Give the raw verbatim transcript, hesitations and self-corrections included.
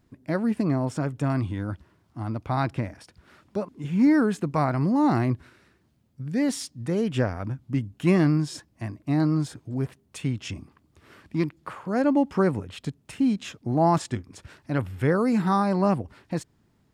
everything else I've done here on the podcast. But here's the bottom line. This day job begins and ends with teaching. The incredible privilege to teach law students at a very high level has